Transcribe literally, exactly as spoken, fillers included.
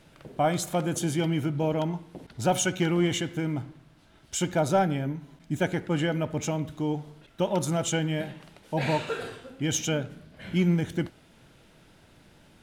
Państwa decyzjom i wyborom. Zawsze kieruję się tym przykazaniem i tak jak powiedziałem na początku, to odznaczenie obok jeszcze innych typów